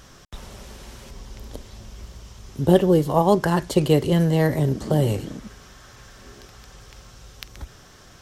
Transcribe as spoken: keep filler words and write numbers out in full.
But we've all got to get in there and play.